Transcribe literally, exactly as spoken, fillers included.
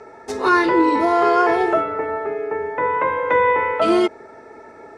One more.